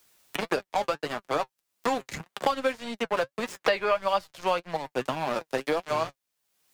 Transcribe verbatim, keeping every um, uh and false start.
en bataille empereur. Donc, trois nouvelles unités pour la Twitch. Tiger Mura, c'est toujours avec moi en fait. Hein. Tiger Mura.